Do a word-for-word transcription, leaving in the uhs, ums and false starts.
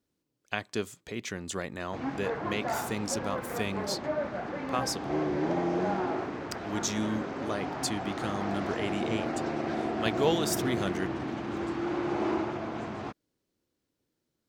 active patrons right now that make Things About Things possible. Would you like to become number eighty-eight? My goal is three hundred.